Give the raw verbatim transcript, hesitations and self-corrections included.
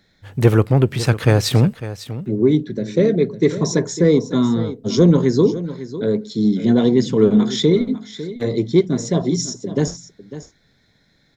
Développement depuis sa création. Oui, tout à fait. Mais écoutez, France Accès est un jeune réseau euh, qui vient d'arriver sur le marché euh, et qui est un service d'assistance